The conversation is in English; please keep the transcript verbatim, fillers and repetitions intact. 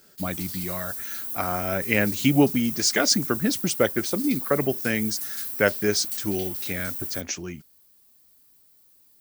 my D B R, uh, and he will be discussing from his perspective some of the incredible things that this tool can potentially